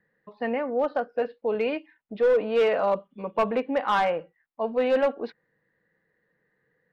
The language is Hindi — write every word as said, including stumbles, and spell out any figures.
ऑप्शन है वो सक्सेसफुली जो ये पब्लिक में आए और वो ये लोग